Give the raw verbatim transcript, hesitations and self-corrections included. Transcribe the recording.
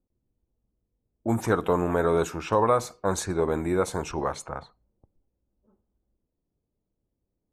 Un cierto número de sus obras han sido vendidas en subastas.